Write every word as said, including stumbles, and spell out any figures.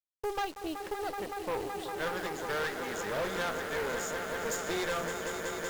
Who might be commitment probes? Everything's very easy. All you have to do is just feed them,